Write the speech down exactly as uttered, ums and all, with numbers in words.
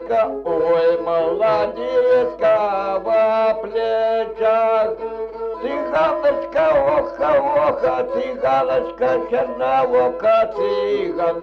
Ой, молодецкого плеча, цыганочка, оха, оха, цыганочка, черновока, цыган.